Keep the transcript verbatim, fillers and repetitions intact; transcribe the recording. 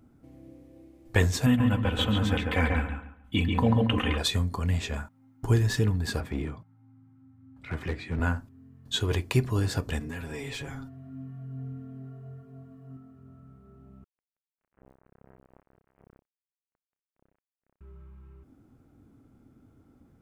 Pensá en una persona cercana y en cómo tu relación con ella puede ser un desafío. Reflexioná sobre qué podés aprender de ella.